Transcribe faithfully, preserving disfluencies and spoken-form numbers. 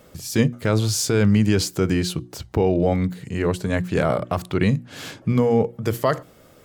си. Казва се Media Studies от Пол Лонг и още някакви автори, но де факт